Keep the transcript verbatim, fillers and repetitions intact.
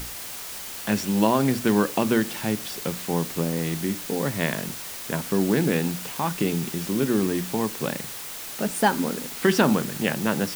as long as there were other types of foreplay beforehand. Now, for women, talking is literally foreplay. For some women. For some women, yeah, not necessarily.